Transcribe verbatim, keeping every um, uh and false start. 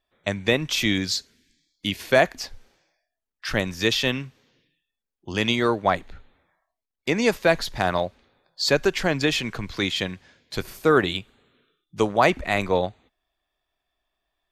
and then choose Effect, Transition, Linear Wipe. In the Effects panel, set the transition completion to thirty, the wipe angle